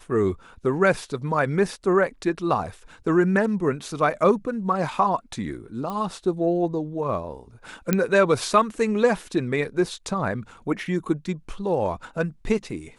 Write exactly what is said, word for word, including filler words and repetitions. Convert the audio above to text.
through the rest of my misdirected life the remembrance that I opened my heart to you, last of all the world, and that there was something left in me at this time which you could deplore and pity.